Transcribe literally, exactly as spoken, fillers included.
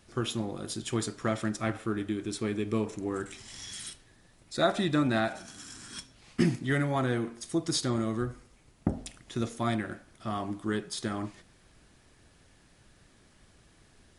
personal, it's a choice of preference. I prefer to do it this way. They both work. So after you've done that, you're going to want to flip the stone over to the finer um, grit stone.